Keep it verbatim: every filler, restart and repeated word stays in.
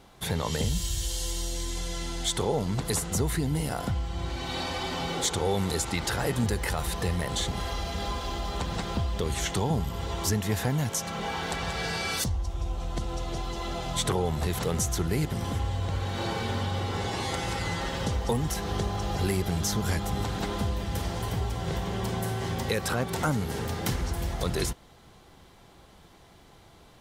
Phänomen? Strom ist so viel mehr. Strom ist die treibende Kraft der Menschen. Durch Strom sind wir vernetzt. Strom hilft uns zu leben und Leben zu retten. Er treibt an und ist